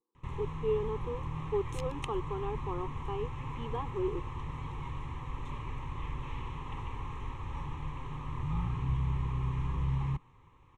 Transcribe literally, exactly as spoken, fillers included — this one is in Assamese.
উৎপীড়নতো কঠোৰ কল্পনাৰ পৰশ পাই কিবা হৈ উঠে।